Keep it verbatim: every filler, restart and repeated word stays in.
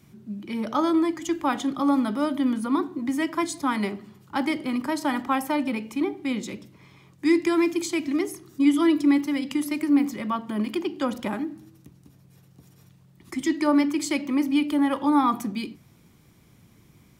E, alanına küçük parçanın alanına böldüğümüz zaman bize kaç tane adet yani kaç tane parsel gerektiğini verecek. Büyük geometrik şeklimiz yüz on iki metre ve iki yüz sekiz metre ebatlarındaki dikdörtgen. Küçük geometrik şeklimiz bir kenarı on altı bir